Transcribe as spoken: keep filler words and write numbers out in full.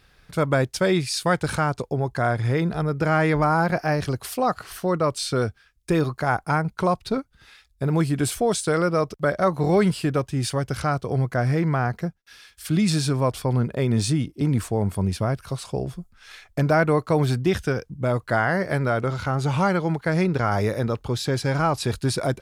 Waarbij twee zwarte gaten om elkaar heen aan het draaien waren. Eigenlijk vlak voordat ze tegen elkaar aanklapten. En dan moet je je dus voorstellen dat bij elk rondje dat die zwarte gaten om elkaar heen maken, verliezen ze wat van hun energie in die vorm van die zwaartekrachtsgolven. En daardoor komen ze dichter bij elkaar en daardoor gaan ze harder om elkaar heen draaien. En dat proces herhaalt zich. Dus uit,